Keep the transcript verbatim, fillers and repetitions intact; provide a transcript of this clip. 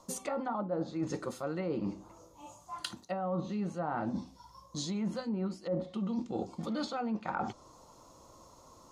Esse canal da Giza que eu falei é o Giza, Giza News, é de tudo um pouco. Vou deixar linkado.